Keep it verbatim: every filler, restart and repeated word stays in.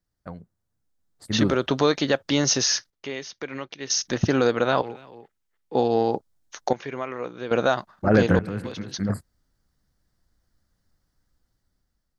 aún, sin Sí, duda. pero tú puede que ya pienses qué es, pero no quieres decirlo de verdad o, o confirmarlo de verdad, Vale, aunque pero lo entonces puedes pensar. me,